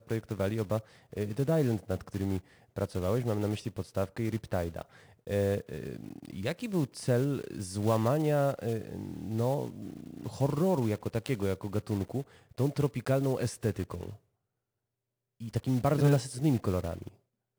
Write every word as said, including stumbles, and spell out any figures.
projektowali oba Dead Island, nad którymi pracowałeś. Mam na myśli Podstawkę i Riptide'a. Jaki był cel złamania no, horroru jako takiego, jako gatunku, tą tropikalną estetyką i takimi bardzo nasyconymi kolorami?